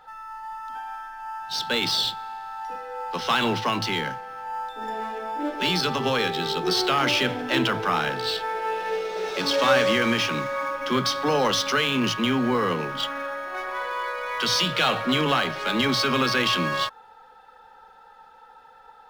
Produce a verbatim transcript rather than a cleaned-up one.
Space, the final frontier. These are the voyages of the Starship Enterprise. Its five-year mission to explore strange new worlds, to seek out new life and new civilizations.